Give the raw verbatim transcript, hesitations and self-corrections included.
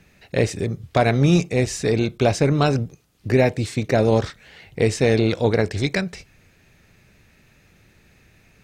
Es, para mí es el placer más gratificador, es el o gratificante.